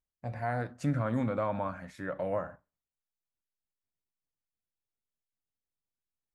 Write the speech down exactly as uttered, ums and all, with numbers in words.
那他经常用得到吗？还是偶尔？